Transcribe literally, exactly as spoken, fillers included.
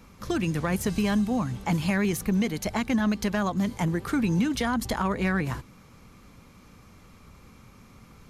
including the rights of the unborn, and Harry is committed to economic development and recruiting new jobs to our area.